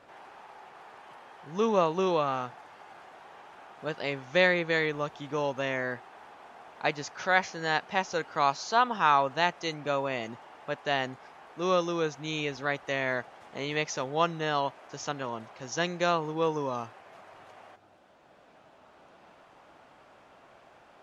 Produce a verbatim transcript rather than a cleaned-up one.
Lua Lua with a very, very lucky goal there. I just crashed in that, passed it across. Somehow that didn't go in. But then Lua Lua's knee is right there. And he makes a one nil to Sunderland. Kazenga Lua Lua.